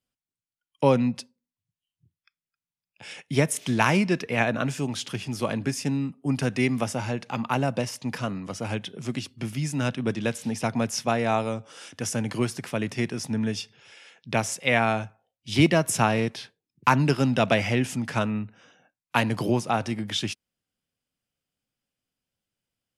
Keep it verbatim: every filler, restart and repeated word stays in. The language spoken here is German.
Und jetzt leidet er in Anführungsstrichen so ein bisschen unter dem, was er halt am allerbesten kann, was er halt wirklich bewiesen hat über die letzten, ich sag mal zwei Jahre, dass seine größte Qualität ist, nämlich, dass er jederzeit anderen dabei helfen kann, eine großartige Geschichte